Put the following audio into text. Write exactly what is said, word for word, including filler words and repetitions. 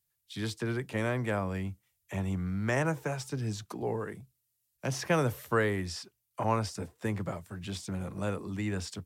Jesus did it at Cana in Galilee, and he manifested his glory. That's kind of the phrase I want us to think about for just a minute and let it lead us to